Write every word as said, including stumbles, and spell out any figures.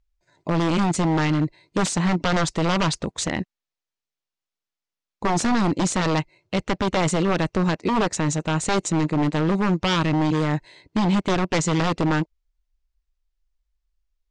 oli ensimmäinen, jossa hän panosti lavastukseen. Kun sanoin isälle, että pitäisi luoda tuhatyhdeksänsataaseitsemänkymmentäluvun baarimiljöö, niin heti rupesi löytymään